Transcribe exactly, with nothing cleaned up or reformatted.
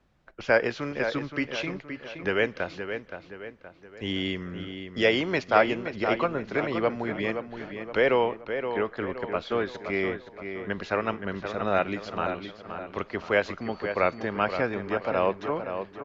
O sea, es un, es un pitching de ventas. Y, y ahí me estaba yendo, y ahí cuando entré me iba muy bien, pero creo que lo que pasó es que me empezaron a, me empezaron a dar leads malos, porque fue así como que por arte de magia de un día para otro,